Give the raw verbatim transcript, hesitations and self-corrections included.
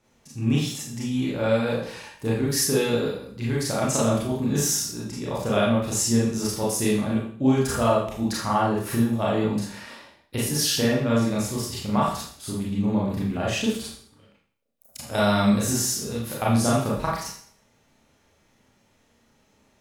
nicht die, äh, der höchste, die höchste Anzahl an Toten ist, die auf der Leinwand passieren, ist es trotzdem eine ultra brutale Filmreihe und es ist stellenweise ganz lustig gemacht, so wie die Nummer mit dem Bleistift. Ähm, es ist äh, amüsant verpackt.